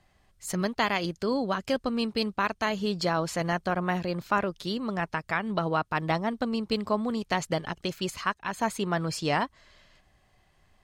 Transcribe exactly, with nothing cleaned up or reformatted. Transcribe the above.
Sementara itu, Wakil Pemimpin Partai Hijau Senator Mehrin Faruqi mengatakan bahwa pandangan pemimpin komunitas dan aktivis hak asasi manusia